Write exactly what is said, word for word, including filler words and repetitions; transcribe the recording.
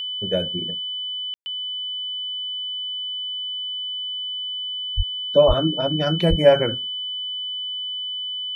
हो जाती है। तो हम हम हम क्या किया करते